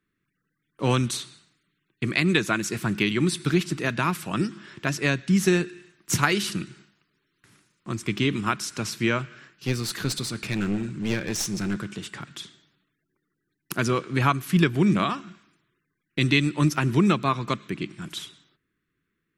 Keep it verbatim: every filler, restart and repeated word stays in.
Und im Ende seines Evangeliums berichtet er davon, dass er diese Zeichen uns gegeben hat, dass wir Jesus Christus erkennen, wie er ist in seiner Göttlichkeit. Also wir haben viele Wunder, in denen uns ein wunderbarer Gott begegnet.